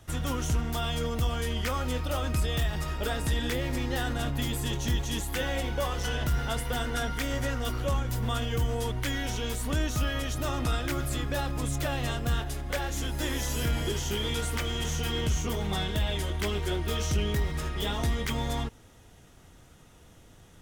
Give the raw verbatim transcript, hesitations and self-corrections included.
Душу мою, но ее не троньте. Раздели меня на тысячи частей, Боже. Останови винокровь мою, ты же слышишь, но молю тебя, пускай она дальше дышит. Дыши, слышишь, умоляю, только дыши. Я уйду